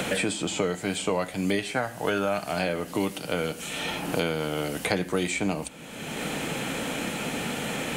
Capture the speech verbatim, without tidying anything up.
Matches the surface so I can measure whether I have a good uh, uh, calibration of